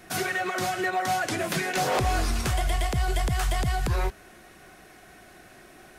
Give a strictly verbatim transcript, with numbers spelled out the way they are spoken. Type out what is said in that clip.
Give them a run, them a run, we don't fear no one.